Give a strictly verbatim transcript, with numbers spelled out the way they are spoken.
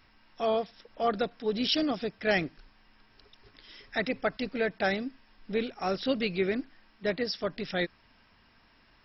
of or the position of a crank at a particular time will also be given, that is forty-five.